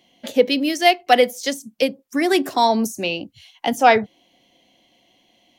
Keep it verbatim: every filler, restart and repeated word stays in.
hippie music, but it's just, it really calms me. And so I